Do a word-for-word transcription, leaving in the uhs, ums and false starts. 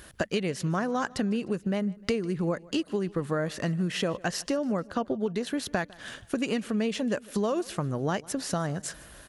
But it is my lot to meet with men daily who are equally perverse and who show a still more culpable disrespect for the information that flows from the lights of science.